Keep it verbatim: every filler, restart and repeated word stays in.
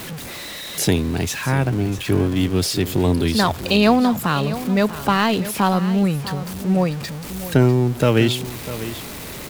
Sim, mas raramente eu ouvi você falando isso. Não, eu não falo. Meu pai fala muito, muito. Então, talvez